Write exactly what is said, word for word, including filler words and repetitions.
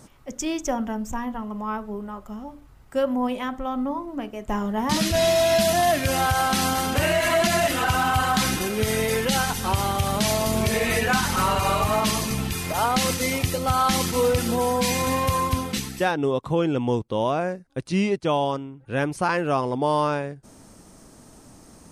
Chỉ chọn làm sai rằng là mọi vụ nó có cơ môi áp lo nón mấy cái tàu ra cha nụ khôi là một tuổi chỉ chọn làm sai rằng là mọi